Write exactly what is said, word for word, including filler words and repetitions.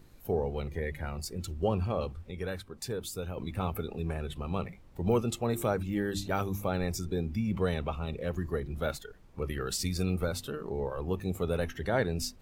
four oh one k accounts into one hub and get expert tips that help me confidently manage my money. For more than twenty-five years, Yahoo Finance has been the brand behind every great investor. Whether you're a seasoned investor or are looking for that extra guidance,